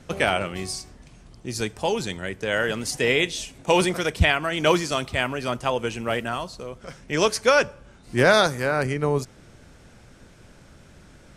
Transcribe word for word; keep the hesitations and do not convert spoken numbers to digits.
Look at him. He's he's like posing right there on the stage, posing for the camera. He knows he's on camera. He's on television right now, so he looks good. Yeah, yeah, he knows.